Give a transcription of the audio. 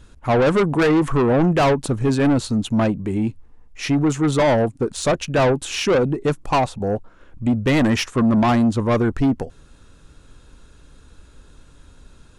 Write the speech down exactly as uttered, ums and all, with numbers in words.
However grave her own doubts of his innocence might be, she was resolved that such doubts should, if possible, be banished from the minds of other people.